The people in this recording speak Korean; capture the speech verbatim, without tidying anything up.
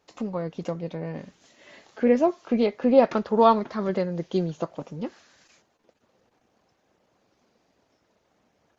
싶은 거예요, 기저귀를. 그래서 그게 그게 약간 도로아미타불 되는 느낌이 있었거든요.